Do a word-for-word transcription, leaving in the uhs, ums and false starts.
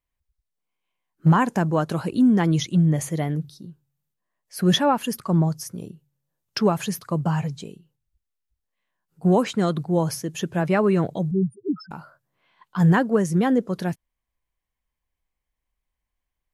Marta była trochę inna niż inne syrenki. Słyszała wszystko mocniej, czuła wszystko bardziej. Głośne odgłosy przyprawiały ją o ból w uszach, a nagłe zmiany potrafiły